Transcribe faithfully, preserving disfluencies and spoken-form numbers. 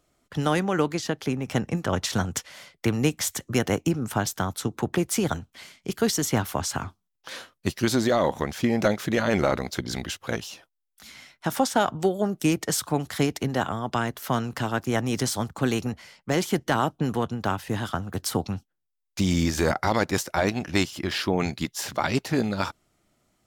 pneumologischer Kliniken in Deutschland. Demnächst wird er ebenfalls dazu publizieren. Ich grüße Sie, Herr Vosser. Ich grüße Sie auch und vielen Dank für die Einladung zu diesem Gespräch. Herr Vosser, worum geht es konkret in der Arbeit von Karagianidis und Kollegen? Welche Daten wurden dafür herangezogen? Diese Arbeit ist eigentlich schon die zweite nach